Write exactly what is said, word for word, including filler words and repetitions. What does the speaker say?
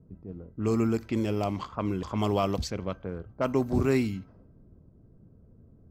loolu la Kiné Lam xamle xamal waa l'Observateur kàddu bu rëy